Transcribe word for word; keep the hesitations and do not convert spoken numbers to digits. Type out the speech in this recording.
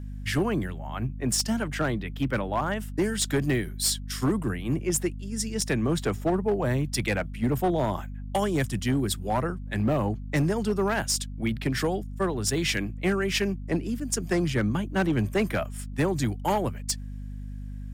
enjoying your lawn instead of trying to keep it alive? There's good news. TruGreen is the easiest and most affordable way to get a beautiful lawn. All you have to do is water and mow, and they'll do the rest. Weed control, fertilization, aeration, and even some things you might not even think of. They'll do all of it.